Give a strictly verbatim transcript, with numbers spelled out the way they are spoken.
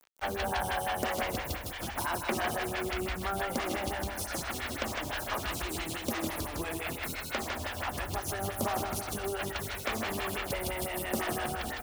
I myself